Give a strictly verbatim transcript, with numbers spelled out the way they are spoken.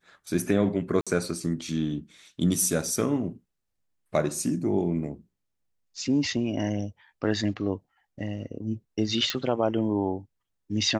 Vocês têm algum processo assim de iniciação parecido ou não? Sim, sim. É, por exemplo, é, um- existe o trabalho missionário